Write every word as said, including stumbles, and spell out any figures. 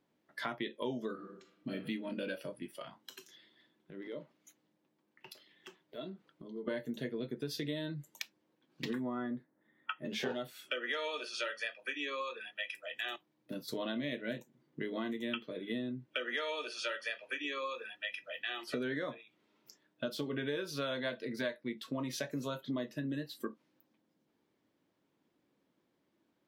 copy it over my v one dot f l v file. There we go. Done. We'll go back and take a look at this again. Rewind. And sure enough, there we go. This is our example video that I'm making right now. That's the one I made, right? Rewind again, play it again. There we go. This is our example video that I'm making right now. So there you go. That's what it is. Uh, I got exactly twenty seconds left in my ten minutes for